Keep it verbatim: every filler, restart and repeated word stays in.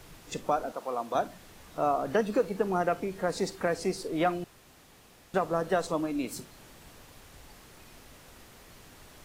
cepat atau lambat. Uh, dan juga kita menghadapi krisis-krisis yang sudah belajar selama ini.